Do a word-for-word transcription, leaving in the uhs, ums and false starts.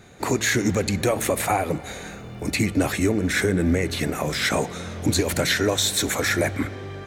Kutsche über die Dörfer fahren und hielt nach jungen, schönen Mädchen Ausschau, um sie auf das Schloss zu verschleppen.